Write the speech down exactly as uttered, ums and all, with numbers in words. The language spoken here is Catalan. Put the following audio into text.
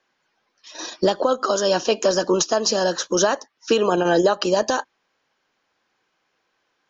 La qual cosa i a efectes de constància de l'exposat, firmen en el lloc i data